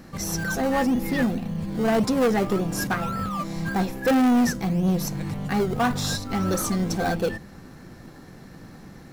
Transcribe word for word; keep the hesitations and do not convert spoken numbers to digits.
because I wasn't feeling it. What I do is I get inspired by films and music. I watch and listen till I get